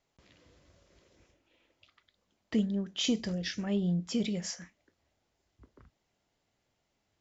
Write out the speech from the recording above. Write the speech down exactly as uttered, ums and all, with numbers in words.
ты не учитываешь мои интересы